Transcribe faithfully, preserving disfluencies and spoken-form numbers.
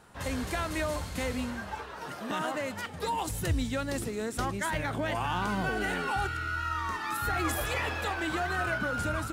En cambio, Kevin, más de doce millones de seguidores no en Instagram. No caiga, juez. Wow. Más de seiscientos millones de reproducciones.